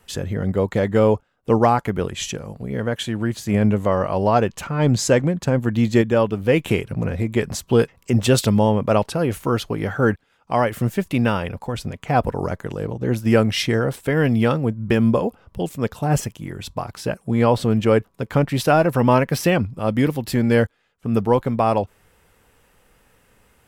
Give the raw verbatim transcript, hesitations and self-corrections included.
We said here on Go Cat Go, the Rockabilly Show. We have actually reached the end of our allotted time segment. Time for D J Del to vacate. I'm going to hit Getting Split in just a moment, but I'll tell you first what you heard. All right, from fifty-nine, of course, in the Capitol record label, there's The Young Sheriff, Farron Young with Bimbo, pulled from the Classic Years box set. We also enjoyed The Countryside of Harmonica Sam, a beautiful tune there from the Broken Bottle